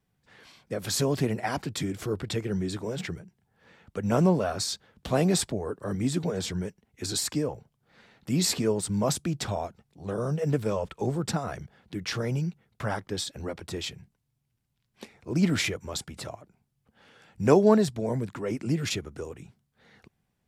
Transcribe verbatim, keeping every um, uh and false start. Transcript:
that facilitate an aptitude for a particular musical instrument. But nonetheless, playing a sport or a musical instrument is a skill. These skills must be taught, learned, and developed over time through training, practice, and repetition. Leadership must be taught. No one is born with great leadership ability.